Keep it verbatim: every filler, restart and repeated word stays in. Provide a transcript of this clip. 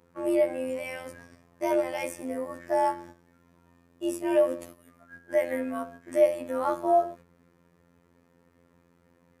miren mis videos, denle like si les gusta, y si no les gusta, bueno, denle el dedito abajo.